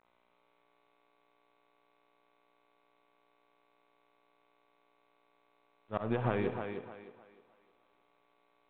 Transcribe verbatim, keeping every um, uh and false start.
لا دي حقيقة.